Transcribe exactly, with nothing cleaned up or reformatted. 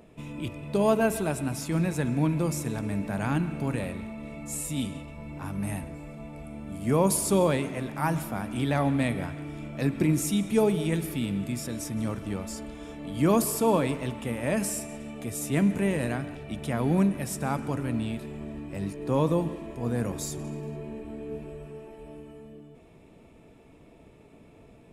y todas las naciones del mundo se lamentarán por él. Sí, amén. Yo soy el Alfa y la Omega, el principio y el fin, dice el Señor Dios. Yo soy el que es, que siempre era y que aún está por venir, el Todopoderoso.